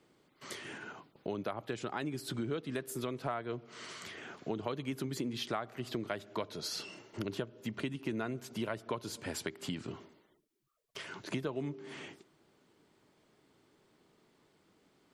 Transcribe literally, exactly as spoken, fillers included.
Und da habt ihr schon einiges zu gehört die letzten Sonntage. Und heute geht es so ein bisschen in die Schlagrichtung Reich Gottes. Und ich habe die Predigt genannt, die Reich Gottes Perspektive. Und es geht darum,